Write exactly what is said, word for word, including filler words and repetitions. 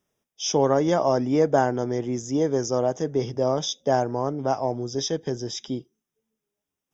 شورای عالی برنامه‌ریزی وزارت بهداشت، درمان و آموزش پزشکی